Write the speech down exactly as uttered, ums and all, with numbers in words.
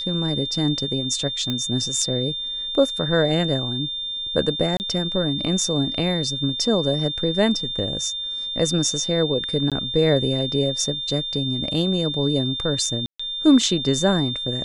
who might attend to the instructions necessary, both for her and Ellen, but the bad temper and insolent airs of Matilda had prevented this, as Missus Harewood could not bear the idea of subjecting an amiable young person, whom she designed for that